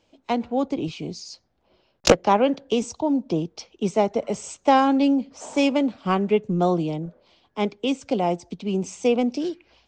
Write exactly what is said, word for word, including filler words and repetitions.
and water issues. The current Eskom debt is at an astounding seven hundred million and escalates between seventy